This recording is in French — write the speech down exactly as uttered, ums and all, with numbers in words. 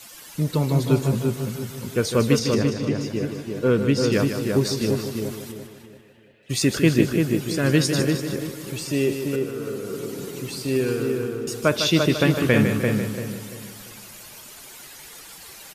Une tendance de fond, qu'elle soit baissière, euh, baissière, haussière. Tu sais trader, tu sais investir, tu sais, euh, tu sais euh, dispatcher tes time frames.